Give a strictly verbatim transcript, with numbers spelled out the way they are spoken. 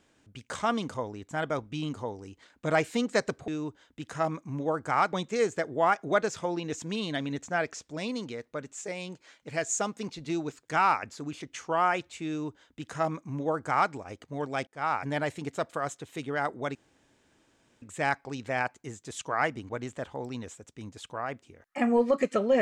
becoming holy. It's not about being holy. But I think that the point to become more God. The point is that why, what does holiness mean? I mean, it's not explaining it, but it's saying it has something to do with God. So we should try to become more godlike, more like God. And then I think it's up for us to figure out what exactly that is describing. What is that holiness that's being described here? And we'll look at the list.